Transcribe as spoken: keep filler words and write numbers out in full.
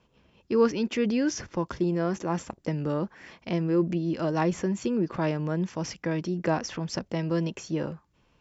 it was introduced for cleaners last September and will be a licensing requirement for security guards from September next year